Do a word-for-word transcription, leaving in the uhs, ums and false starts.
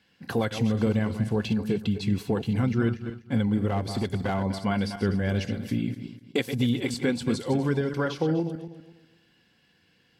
collection will go down from fourteen fifty to fourteen hundred, and then we would obviously get the balance minus their management fee. If the expense was over their threshold,